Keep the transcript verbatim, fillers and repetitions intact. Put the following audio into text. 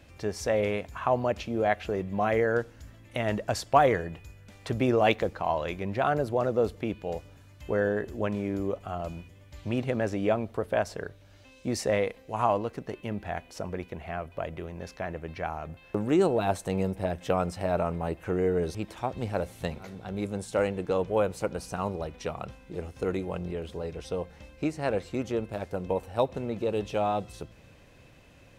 to say how much you actually admire and aspired to be like a colleague. And John is one of those people where when you um, meet him as a young professor, you say, wow, look at the impact somebody can have by doing this kind of a job. The real lasting impact John's had on my career is he taught me how to think. I'm, I'm even starting to go, boy, I'm starting to sound like John, you know, thirty-one years later. So he's had a huge impact on both helping me get a job,